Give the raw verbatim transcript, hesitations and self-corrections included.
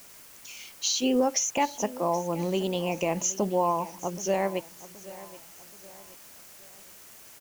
She looked skeptical when leaning against the wall, observing.